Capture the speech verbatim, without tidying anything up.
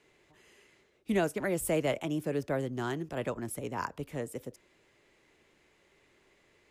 You know, I was getting ready to say that any photo is better than none, but I don't want to say that because if it's